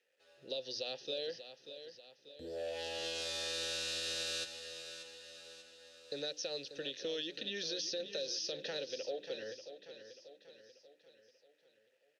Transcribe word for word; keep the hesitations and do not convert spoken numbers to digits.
Levels off there. And that sounds pretty cool. You could use this synth as some kind of an opener.